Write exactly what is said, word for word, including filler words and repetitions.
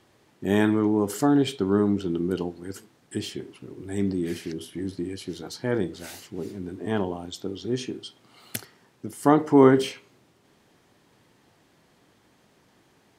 And we will furnish the rooms in the middle with issues. We'll name the issues, use the issues as headings actually, and then analyze those issues. The front porch